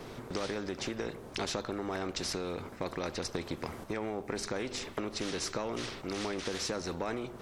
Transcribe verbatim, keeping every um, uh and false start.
Doar el decide, așa că nu mai am ce să fac la această echipă. Eu mă opresc aici, nu țin de scaun, nu mă interesează banii.